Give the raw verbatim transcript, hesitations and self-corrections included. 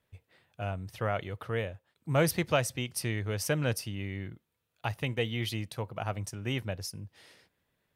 um, throughout your career. Most people I speak to who are similar to you, I think they usually talk about having to leave medicine.